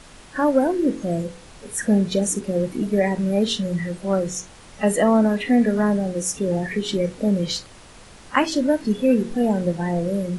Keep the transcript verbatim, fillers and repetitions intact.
"How well you play!" exclaimed Jessica with eager admiration in her voice, as Eleanor turned around on the stool after she had finished. "I should love to hear you play on the violin."